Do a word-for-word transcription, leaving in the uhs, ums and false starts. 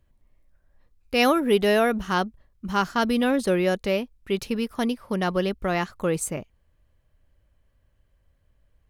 তেওঁৰ হৃদয়ৰ ভাৱ ভাষাবীণৰ জৰিয়তে পৃথিৱীখনিক শুনাবলে প্ৰয়াস কৰিছে